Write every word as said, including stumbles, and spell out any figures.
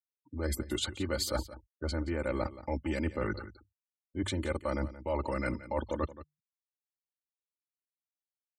veistetyssä kivessä ja sen vierellä on pieni pöytä. Yksinkertainen valkoinen ortodoksi